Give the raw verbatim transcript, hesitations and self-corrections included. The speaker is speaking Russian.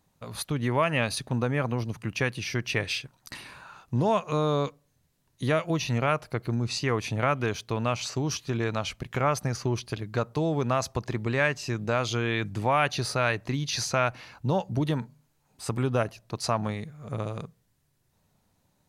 в студии Ваня секундомер нужно включать еще чаще. Но э, я очень рад, как и мы все очень рады, что наши слушатели, наши прекрасные слушатели готовы нас потреблять даже два часа и три часа, но будем соблюдать тот самый э,